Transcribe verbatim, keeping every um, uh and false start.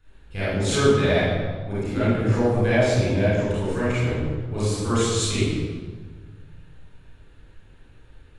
Cat will serve that, with the uncontrolled vivacity natural to a Frenchman, was the first to speak.